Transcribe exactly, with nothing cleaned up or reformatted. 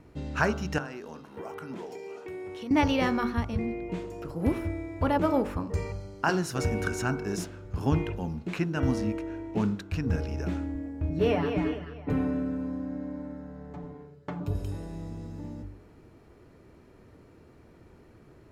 Heidi Dai und Rock'n'Roll. Kinderliedermacherin. Beruf oder Berufung? Alles, was interessant ist rund um Kindermusik und Kinderlieder. Yeah! yeah.